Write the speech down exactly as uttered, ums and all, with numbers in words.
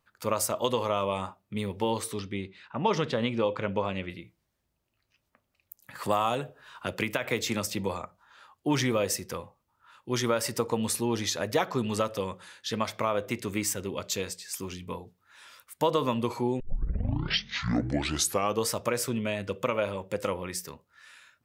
ktorá sa odohráva mimo bohoslužby a možno ťa nikto okrem Boha nevidí. Chváľ aj pri takej činnosti Boha. Užívaj si to. Užívaj si to, komu slúžiš a ďakuj mu za to, že máš práve ty tú výsadu a česť slúžiť Bohu. V podobnom duchu Bože stádo sa presuňme do prvého Petrovho listu.